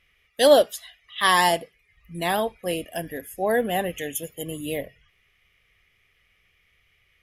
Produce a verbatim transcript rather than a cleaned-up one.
Phillips had now played under four managers within a year.